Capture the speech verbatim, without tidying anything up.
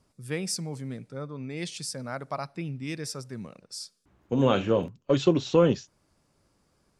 vem se movimentando neste cenário para atender essas demandas? Vamos lá, João. As soluções